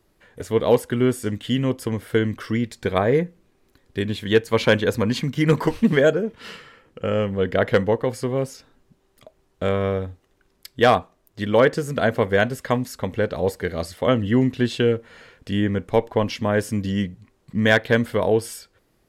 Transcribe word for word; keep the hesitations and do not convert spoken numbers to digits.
Es wurde ausgelöst im Kino zum Film Creed drei, den ich jetzt wahrscheinlich erstmal nicht im Kino gucken werde, äh, weil gar keinen Bock auf sowas. Äh, ja, die Leute sind einfach während des Kampfs komplett ausgerastet. Vor allem Jugendliche, die mit Popcorn schmeißen, die mehr Kämpfe aus,